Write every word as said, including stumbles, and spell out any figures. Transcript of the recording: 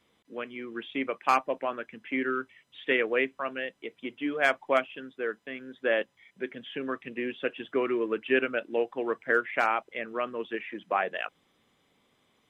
when you receive a pop-up on the computer, stay away from it. If you do have questions, there are things that the consumer can do, such as go to a legitimate local repair shop and run those issues by them.